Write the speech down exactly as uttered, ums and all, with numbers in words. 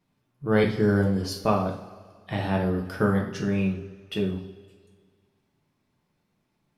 Right here in this spot, I had a recurrent dream, too.